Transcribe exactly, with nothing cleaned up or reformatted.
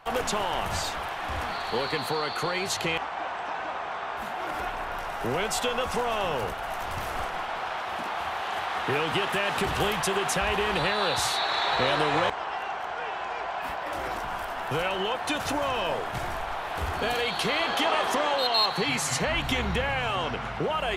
On the toss. Looking for a crease. Can't. Winston to throw. He'll get that complete to the tight end, Harris. And the they'll look to throw. And he can't get a throw off. He's taken down. What a